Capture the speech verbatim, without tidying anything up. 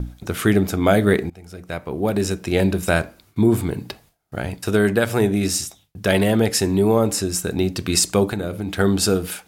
the freedom to migrate and things like that. But what is at the end of that movement, right? So there are definitely these dynamics and nuances that need to be spoken of in terms of